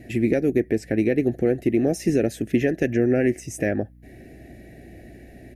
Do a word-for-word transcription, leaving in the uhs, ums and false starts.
Ha specificato che per scaricare i componenti rimossi sarà sufficiente aggiornare il sistema.